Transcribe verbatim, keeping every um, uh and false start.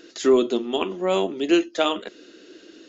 through the Monroe-Middletown